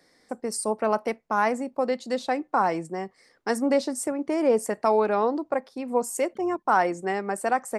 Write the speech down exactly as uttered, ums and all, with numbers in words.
essa pessoa para ela ter paz e poder te deixar em paz, né? Mas não deixa de ser o interesse, você tá orando para que você tenha paz, né? Mas será que você